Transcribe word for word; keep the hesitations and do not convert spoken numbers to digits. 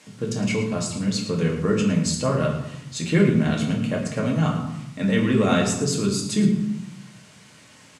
Potential customers for their burgeoning startup, security management, kept coming up, and they realized this was too